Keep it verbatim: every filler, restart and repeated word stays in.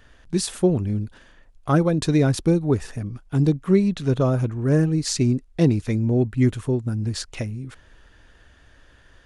This forenoon I went to the iceberg with him, and agreed that I had rarely seen anything more beautiful than this cave.